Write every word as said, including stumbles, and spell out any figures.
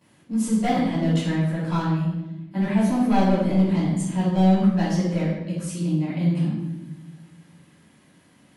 Missus Bennet had no turn for economy, and her husband's love of independence had alone prevented their exceeding their income.